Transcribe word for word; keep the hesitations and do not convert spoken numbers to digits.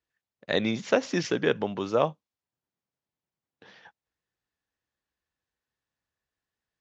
É ninho de saci, sabia? Bambuzal.